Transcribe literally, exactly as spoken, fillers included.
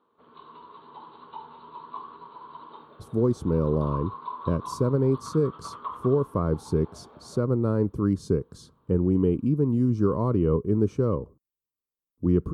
Voicemail line at seven eight six, four five six, seven nine three six, and we may even use your audio in the show. We appreciate